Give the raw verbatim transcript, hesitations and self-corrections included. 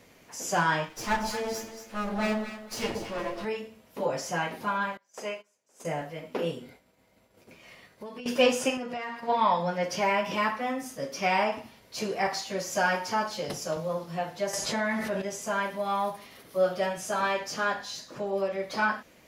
Side touches for one, two, for three, four, side five, six, seven, eight. We'll be facing the back wall. When the tag happens, the tag, two extra side touches. So we'll have just turned from this side wall. We'll have done side touch, quarter touch,